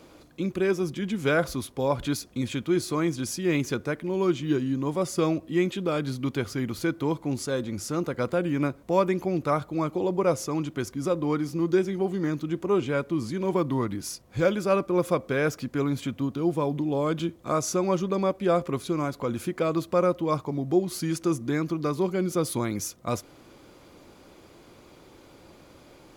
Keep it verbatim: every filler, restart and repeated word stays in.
Empresas de diversos portes, instituições de ciência, tecnologia e inovação e entidades do terceiro setor com sede em Santa Catarina podem contar com a colaboração de pesquisadores no desenvolvimento de projetos inovadores. Realizada pela FAPESC e pelo Instituto Evaldo Lodge, a ação ajuda a mapear profissionais qualificados para atuar como bolsistas dentro das organizações. As